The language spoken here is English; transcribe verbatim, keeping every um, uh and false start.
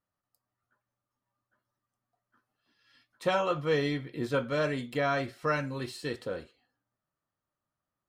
Tel Aviv is a very gay-friendly city.